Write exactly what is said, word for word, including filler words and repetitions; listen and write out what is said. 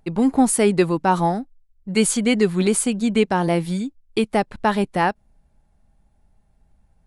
bons conseils de vos parents, décidez de vous laisser guider par la vie, étape par étape.